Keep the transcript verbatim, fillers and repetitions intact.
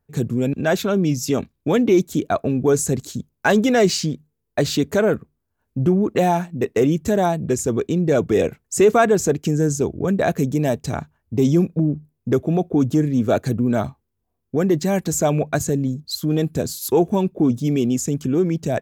Kaduna National Museum wanda yake a unguwar Sarki. An gina shi a shekarar dubu ɗaya da ɗari tara da saba'in da biyar. Sai fadar Sarkin Zazzau wanda aka gina ta da yumɓu da kuma kogin River Kaduna, wanda jihar ta samo asali sunanta tsohon kogi mai nisan kilomita